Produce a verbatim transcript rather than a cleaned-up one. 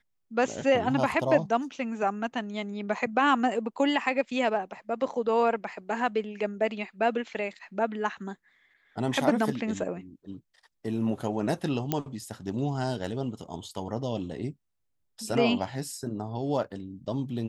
بس انا كلها بحب اختراعات. الدمبلينجز عامه، يعني بحبها عم... بكل حاجه فيها بقى، بحبها بخضار، بحبها بالجمبري، بحبها بالفراخ، بحبها باللحمه. انا مش بحب عارف ال الدمبلينجز ال قوي. ال ال- المكونات اللي هم بيستخدموها غالبا بتبقى مستوردة ولا ايه. بس انا ليه؟ بحس ان هو الدمبلينج